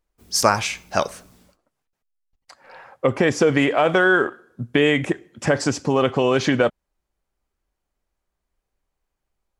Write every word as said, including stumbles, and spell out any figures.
slash health. Okay, so the other big Texas political issue that